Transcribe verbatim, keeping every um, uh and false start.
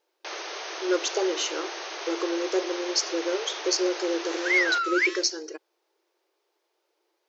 No obstant això, la comunitat d'administradors és la que determina les polítiques centrals.